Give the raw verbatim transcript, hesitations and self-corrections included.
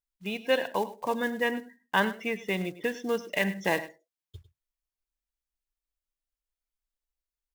wieder aufkommenden Antisemitismus entsetzt.